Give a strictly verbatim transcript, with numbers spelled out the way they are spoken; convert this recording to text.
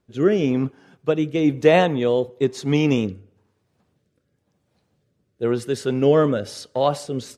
dream, but he gave Daniel its meaning. There was this enormous, awesome